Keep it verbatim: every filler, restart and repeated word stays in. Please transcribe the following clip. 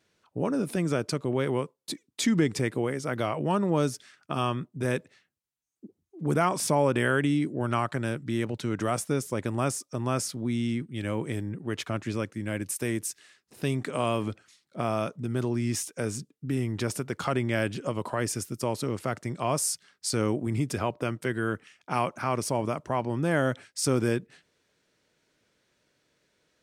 One of the things I took away, well, t- two big takeaways I got. One was um, that without solidarity, we're not going to be able to address this. Like unless unless we, you know, in rich countries like the United States, think of uh, the Middle East as being just at the cutting edge of a crisis that's also affecting us. So we need to help them figure out how to solve that problem there so that